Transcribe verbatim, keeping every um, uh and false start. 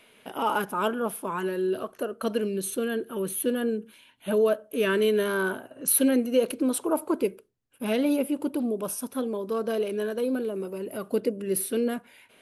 اه اتعرف على الاكتر قدر من السنن او السنن. هو يعني انا السنن دي, دي اكيد مذكوره في كتب، فهل هي في كتب مبسطه الموضوع ده؟ لان انا دايما لما بلاقي كتب للسنه